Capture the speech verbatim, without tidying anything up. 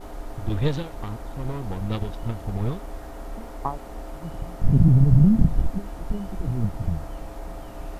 দুহেজাৰ পাঁচ চনৰ বন্দাৱস্থাৰ সময়ত